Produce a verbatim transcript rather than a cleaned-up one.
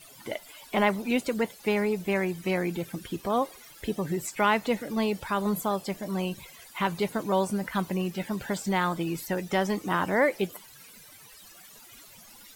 And I've used it with very, very, very different people, people who strive differently, problem solve differently, have different roles in the company, different personalities. So it doesn't matter. It's